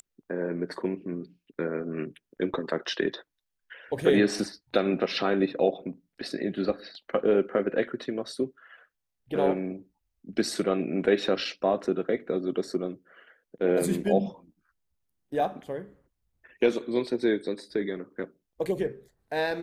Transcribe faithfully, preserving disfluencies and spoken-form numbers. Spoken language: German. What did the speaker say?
äh, mit Kunden ähm, im Kontakt steht. Bei dir Okay, ist es dann wahrscheinlich auch ein bisschen, du sagst, Pri- äh, Private Equity machst du. genau. Ähm, bist du dann in welcher Sparte direkt? Also, dass du dann Also ich ähm, auch, bin, ja, sorry. ja, so, sonst erzähl, sonst erzähl gerne, ja. Okay, okay. Ähm,